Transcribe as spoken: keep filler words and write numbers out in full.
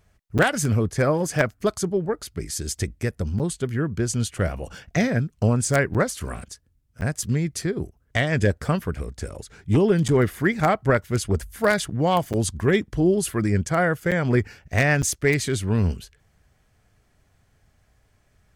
Radisson Hotels have flexible workspaces to get the most of your business travel and on-site restaurants. That's me too. And at Comfort Hotels, you'll enjoy free hot breakfast with fresh waffles, great pools for the entire family, and spacious rooms.